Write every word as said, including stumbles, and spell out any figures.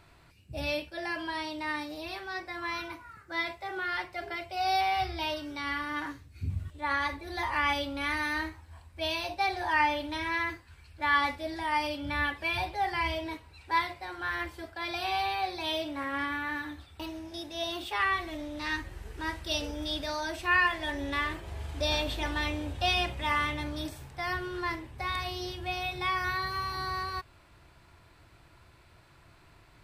ఏ కులమైన ఏ మతమైన భర్త మాతొకటే లైనా రాజులు అయినా పేదలు అయినా రాజులు అయినా పేదలైనా భర్త మాసుకలే లైనా ఎన్ని దేశాలున్నా మాకెన్ని దోషాలున్నా దేశమంటే ప్రాణమిస్తాం అంతా ఈ వేళ.